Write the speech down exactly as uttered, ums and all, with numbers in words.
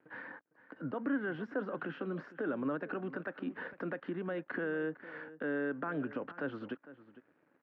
dobry reżyser z określonym stylem. Nawet jak robił ten taki, ten taki remake e, e, Bang Job też z